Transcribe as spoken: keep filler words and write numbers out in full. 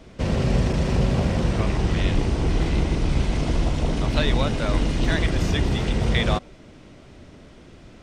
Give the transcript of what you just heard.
Oh, man. I'll tell you what, though, carrying the sixty paid off.